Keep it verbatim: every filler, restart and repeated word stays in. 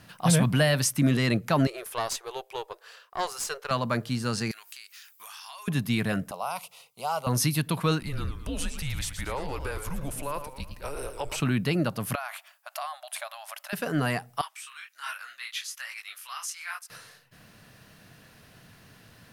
Als nee, nee. we blijven stimuleren, kan die inflatie wel oplopen. Als de centrale bankiers dan zeggen, oké, okay, we houden die rente laag, ja, dan zit je toch wel in een positieve spiraal, waarbij vroeg of laat ik uh, absoluut denk dat de vraag het aanbod gaat overtreffen en dat je absoluut naar een beetje stijgende inflatie gaat.